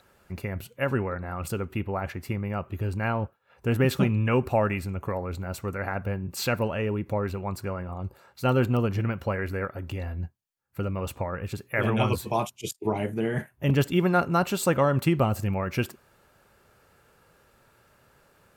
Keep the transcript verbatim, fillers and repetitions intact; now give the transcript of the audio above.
in camps everywhere now instead of people actually teaming up, because now there's basically no parties in the Crawler's Nest where there have been several A O E parties at once going on. So now there's no legitimate players there again, for the most part. It's just everyone's... Yeah, now the bots just thrive there. And just even not, not just like R M T bots anymore. It's just